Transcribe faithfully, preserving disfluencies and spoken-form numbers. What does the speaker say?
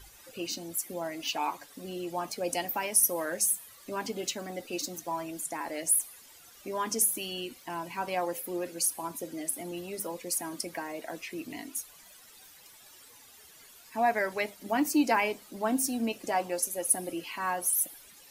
patients who are in shock. We want to identify a source. We want to determine the patient's volume status. We want to see um, how they are with fluid responsiveness, and we use ultrasound to guide our treatment. However, with once you diet, once you make the diagnosis that somebody has